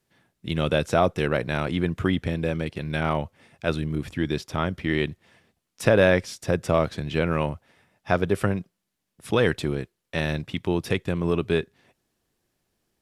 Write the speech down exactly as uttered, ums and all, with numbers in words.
you know, that's out there right now, even pre-pandemic. And now as we move through this time period, TEDx, TED Talks in general have a different flair to it, and people take them a little bit